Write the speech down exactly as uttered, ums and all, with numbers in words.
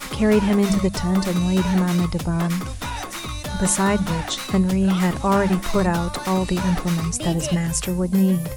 carried him into the tent and laid him on the divan, beside which Henri had already put out all the implements that his master would need.